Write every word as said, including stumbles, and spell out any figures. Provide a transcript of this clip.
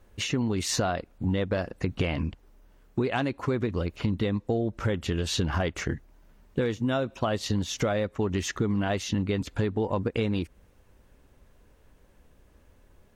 We say never again. We unequivocally condemn all prejudice and hatred. There is no place in Australia for discrimination against people of any